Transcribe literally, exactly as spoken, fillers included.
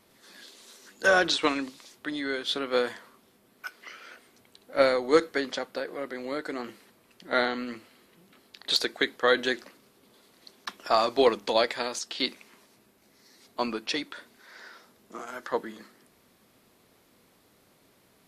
Uh, I just wanted to bring you a sort of a, a workbench update, what I've been working on. Um, just a quick project. Uh, I bought a die-cast kit on the cheap. Uh, probably